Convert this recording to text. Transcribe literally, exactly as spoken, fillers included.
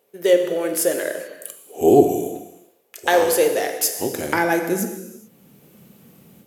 than Born Sinner. Oh. Wow. I will say that. Okay. I like this